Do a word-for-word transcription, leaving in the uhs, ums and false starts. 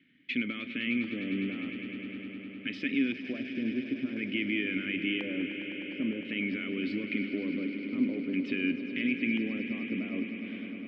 about things, and uh, I sent you this question just to kind of give you an idea of some of the things I was looking for, but I'm open to anything you want to talk about.